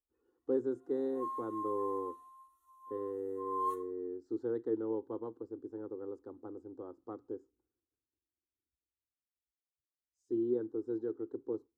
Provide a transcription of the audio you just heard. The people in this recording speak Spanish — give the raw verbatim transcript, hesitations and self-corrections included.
Pues es que cuando eh, sucede que hay nuevo papa, pues empiezan a tocar las campanas en todas partes. Sí, entonces yo creo que pues